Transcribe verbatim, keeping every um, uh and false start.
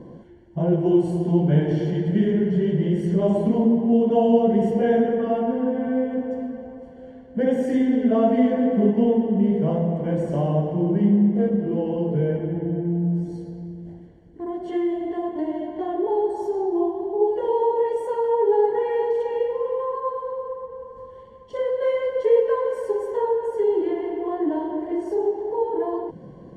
Al vostrum escit virginis nostrum pudoris permanet, vexilla virtud unicant versatur in templo Deus. Procedat et amor suo pudoris alla regio, ce vegit substantiae alla cresut curat.